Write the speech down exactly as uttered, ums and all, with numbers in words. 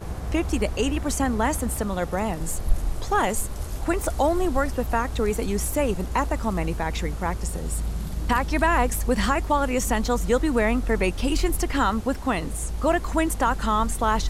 fifty to eighty percent less than similar brands. Plus, Quince only works with factories that use safe and ethical manufacturing practices. Pack your bags with high-quality essentials you'll be wearing for vacations to come with Quince. Go to quince.com slash